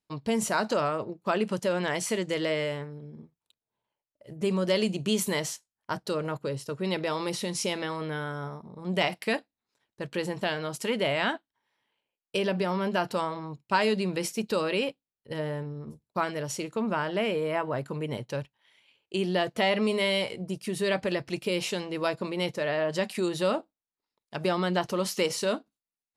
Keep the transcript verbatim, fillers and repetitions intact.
Ho pensato a u quali potevano essere delle mhmm, dei modelli di business attorno a questo. Quindi abbiamo messo insieme un un deck per presentare la nostra idea e l'abbiamo mandato a un paio di investitori, ehm, qua nella Silicon Valley e a Y Combinator. Il termine di chiusura per le application di Y Combinator era già chiuso, abbiamo mandato lo stesso